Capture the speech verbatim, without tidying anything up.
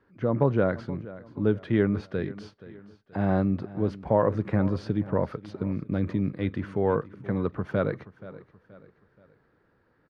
John Paul Jackson lived here in the States and was part of the Kansas City Prophets in nineteen eighty-four, kind of the prophetic.